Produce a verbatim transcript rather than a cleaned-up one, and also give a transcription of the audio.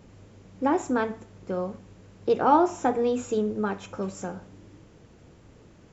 last month though it all suddenly seemed much closer